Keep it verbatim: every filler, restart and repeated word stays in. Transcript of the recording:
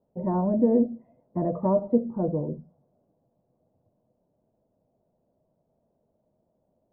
calendars, and acrostic puzzles.